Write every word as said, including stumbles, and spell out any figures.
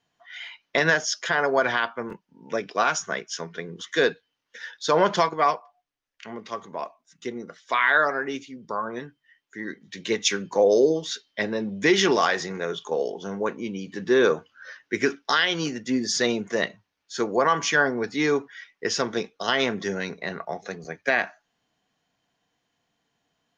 And that's kind of what happened like last night. Something was good. So I want to talk about, I'm going to talk about getting the fire underneath you burning for your, to get your goals, and then visualizing those goals and what you need to do, because I need to do the same thing. So what I'm sharing with you is something I am doing and all things like that.